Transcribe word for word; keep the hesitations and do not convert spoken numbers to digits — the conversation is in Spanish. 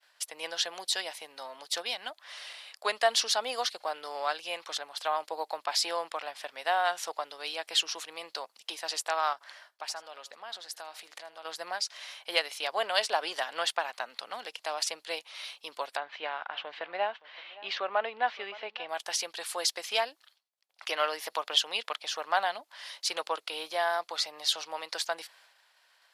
extendiéndose mucho y haciendo mucho bien, ¿no? Cuentan sus amigos que cuando alguien pues le mostraba un poco compasión por la enfermedad o cuando veía que su sufrimiento quizás estaba pasando a los demás o se estaba filtrando a los demás, ella decía, bueno, es la vida, no es para tanto, ¿no? Le quitaba siempre importancia a su enfermedad. Y su hermano Ignacio dice que Marta siempre fue especial, que no lo dice por presumir, porque es su hermana, ¿no? Sino porque ella, pues en esos momentos tan difíciles,